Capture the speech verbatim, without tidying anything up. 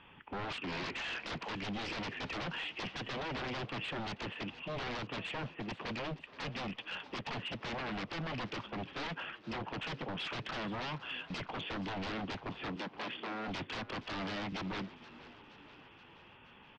les produits d'hygiène, et cetera. Et cette année, l'orientation était celle-ci. L'orientation, c'est des produits adultes. Et principalement, on a pas mal de personnes seules. Donc, en fait, on souhaiterait avoir des conserves de viande, des conserves de poisson, des plats à pain avec, des bonnes